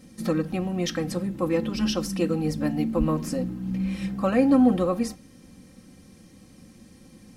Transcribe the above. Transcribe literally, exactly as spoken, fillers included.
dwudziestoletniemu mieszkańcowi powiatu rzeszowskiego niezbędnej pomocy. Kolejno mundurowi